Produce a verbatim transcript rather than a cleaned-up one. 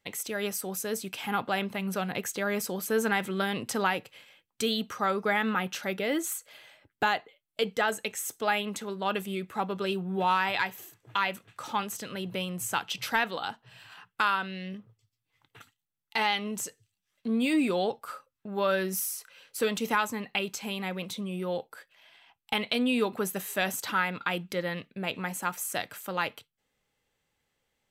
exterior sources. You cannot blame things on exterior sources, and I've learned to like deprogram my triggers, but it does explain to a lot of you probably why I've, I've constantly been such a traveler. Um, and New York was, so in two thousand eighteen, I went to New York, and in New York was the first time I didn't make myself sick for like